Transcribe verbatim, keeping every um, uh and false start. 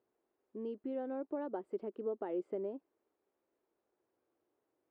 নিপীড়নৰ পৰা বাচি থাকিব পাৰিছেনে?